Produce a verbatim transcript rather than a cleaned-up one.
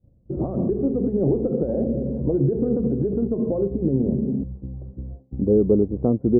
हाँ, difference opinion हो सकता है, मगर डिफरेंस डिफरेंस ऑफ पॉलिसी नहीं है। बलूचिस्तान सूबे